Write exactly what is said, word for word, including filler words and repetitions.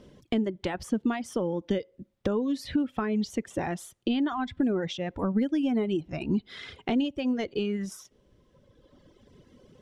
in the depths of my soul that those who find success in entrepreneurship, or really in anything, anything that is